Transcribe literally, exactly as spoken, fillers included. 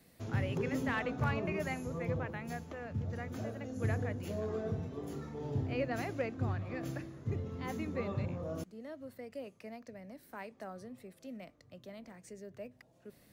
අර ඒකනේ starting point එක. දැන් බුෆේ එක පටන් ගත්ත විතරක් නෙවෙයි එතන ගොඩක් අදී. ඒක තමයි බ්‍රෙඩ් කෝන් එක. ඇදින් වෙන්නේ. ඩිනර් බුෆේ එක එක්කෙනෙක්ට වෙන්නේ five thousand fifty net. ඒ කියන්නේ ටැක්සිස් උත් එක්ක